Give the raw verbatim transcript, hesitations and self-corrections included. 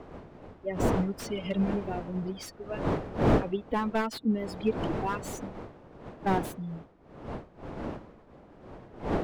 Já jsem Lucie Hermanová Vondrýsková a vítám vás u mé sbírky básní Básní.